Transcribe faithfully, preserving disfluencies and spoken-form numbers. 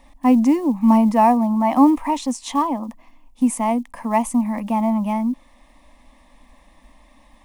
"I do, my darling, my own precious child," he said, caressing her again and again.